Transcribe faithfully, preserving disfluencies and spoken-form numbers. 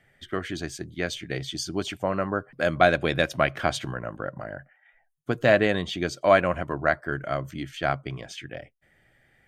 groceries? I said, yesterday. She said, what's your phone number? And by the way, that's my customer number at Meijer. Put that in. And she goes, oh, I don't have a record of you shopping yesterday.